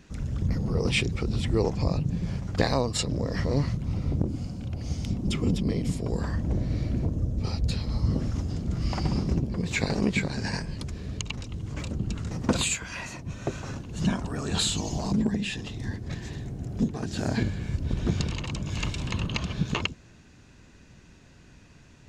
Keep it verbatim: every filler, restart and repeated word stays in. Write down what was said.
I really should put this GorillaPod down somewhere, huh? That's what it's made for. But uh, let me try. Let me try that. Let's try it. It's not really a solo operation here, but uh,